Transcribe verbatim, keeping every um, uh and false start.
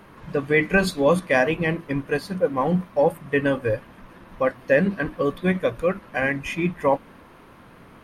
The waitress was carrying an impressive amount of dinnerware, but then an earthquake occurred and she dropped.